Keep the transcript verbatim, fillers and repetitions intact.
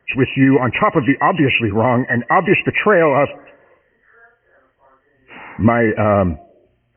with you on top of the obviously wrong and obvious betrayal of my um,